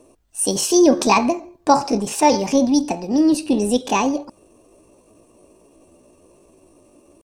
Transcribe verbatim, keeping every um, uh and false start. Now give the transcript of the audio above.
Ces phylloclades portent des feuilles réduites à de minuscules écailles